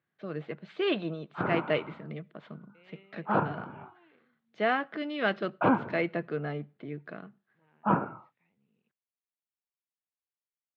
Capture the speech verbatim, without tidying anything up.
そうです。やっぱ正義に使いたいですよね、やっぱその、せっかくなら。邪悪にはちょっと使いたくないっていうか。まあ、確かに。